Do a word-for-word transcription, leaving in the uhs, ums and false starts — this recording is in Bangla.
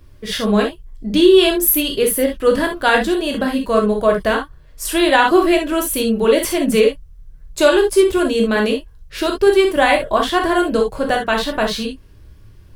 সময় ডিএমসিএসের প্রধান কার্যনির্বাহী কর্মকর্তা শ্রী রাঘভেন্দ্র সিং বলেছেন যে, চলচ্চিত্র নির্মাণে সত্যজিৎ রায়ের অসাধারণ দক্ষতার পাশাপাশি